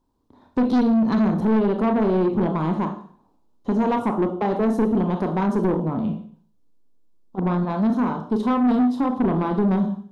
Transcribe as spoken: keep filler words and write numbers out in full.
ไปกินอาหารทะเลแล้วก็ไปผลไม้ค่ะถ้าถ้าเราขับรถไปก็ซื้อผลไม้กลับบ้านสะดวกหน่อยประมาณนั้นนะคะคือชอบไหมชอบผลไม้ด้วยไหม